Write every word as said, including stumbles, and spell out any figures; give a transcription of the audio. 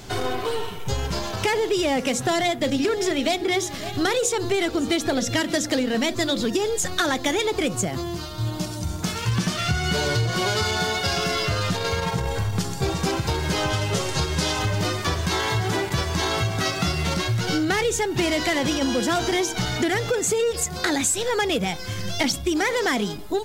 Cada dia a aquesta hora, de dilluns a divendres, Mari Sampere contesta les cartes que li remeten els oients a la cadena tretze. Mari Sampere cada dia amb vosaltres, donant consells a la seva manera. Estimada Mari, un